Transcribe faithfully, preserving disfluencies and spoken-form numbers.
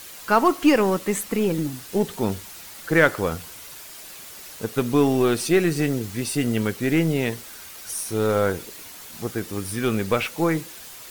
Кого первого ты стрельнул? Утку, кряква. Это был селезень в весеннем оперении с вот этой вот зеленой башкой.